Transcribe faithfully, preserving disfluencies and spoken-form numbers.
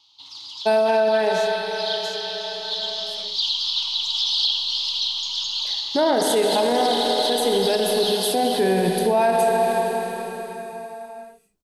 Ouais, ouais, ouais. Non, c'est vraiment, ça c'est une bonne solution que toi,